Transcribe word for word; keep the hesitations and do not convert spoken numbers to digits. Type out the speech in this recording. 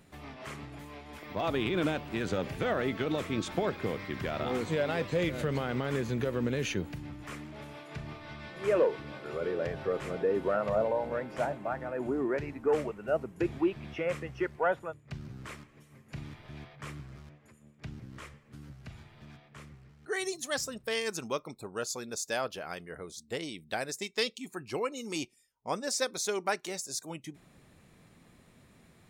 Bobby Heenan, that is a very good-looking sport coat you've got on. Yeah, and I paid for mine. Mine isn't government issue. Yellow. Everybody, Lance Russell and Dave Brown right along ringside. And by golly, we're ready to go with another big week of championship wrestling. Greetings, wrestling fans, and welcome to Wrestling Nostalgia. I'm your host, Dave Dynasty. Thank you for joining me. On this episode, my guest is going to...